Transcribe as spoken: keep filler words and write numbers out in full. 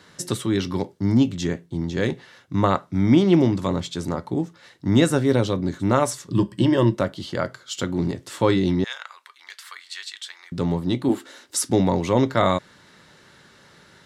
stosujesz go nigdzie indziej, ma minimum dwanaście znaków, nie zawiera żadnych nazw lub imion takich jak szczególnie Twoje imię albo imię Twoich dzieci czy innych domowników, współmałżonka,